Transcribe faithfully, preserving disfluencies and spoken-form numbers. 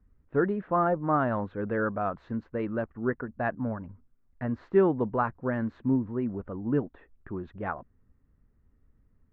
Thirty-five miles or thereabouts since they left Rickert that morning, and still the black ran smoothly with a lilt to his gallop.